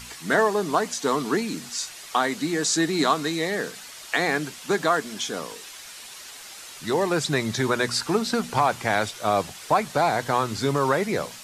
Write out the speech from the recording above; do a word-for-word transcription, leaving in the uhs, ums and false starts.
Marilyn Lightstone reads, Idea City on the Air, and The Garden Show. You're listening to an exclusive podcast of Fight Back on Zoomer Radio.